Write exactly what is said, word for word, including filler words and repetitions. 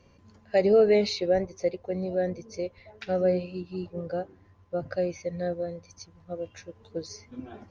Hariho benshi banditse ariko ntibanditse nk'abahinga, bakahise n'abanditse nk'abacukuzi.